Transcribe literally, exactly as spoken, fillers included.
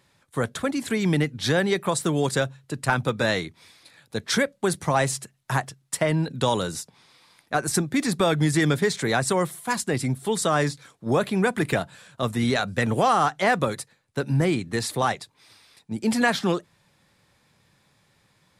for a twenty-three minute journey across the water to Tampa Bay. The trip was priced at ten dollars. At the Saint Petersburg Museum of History, I saw a fascinating full-sized working replica of the uh, Benoit airboat that made this flight. The International